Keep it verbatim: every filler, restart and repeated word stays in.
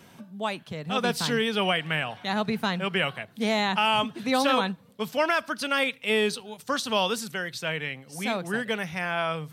white kid. He'll oh, that's true. He's a white male. Yeah, he'll be fine. He'll be okay. Yeah, um, the only so, one. The format for tonight is, first of all, this is very exciting. We, so exciting. We're going to have